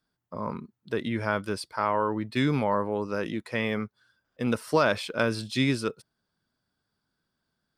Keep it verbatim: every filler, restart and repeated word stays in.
um, that you have this power. We do marvel that you came in the flesh as Jesus.